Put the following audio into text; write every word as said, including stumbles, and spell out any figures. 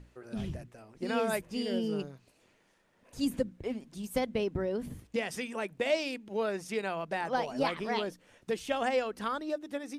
really like that though. You he know, like the, he's the. You said Babe Ruth. Yeah, see, like Babe was, you know, a bad like, boy. Yeah, like he right. was the Shohei Ohtani of the Tennessee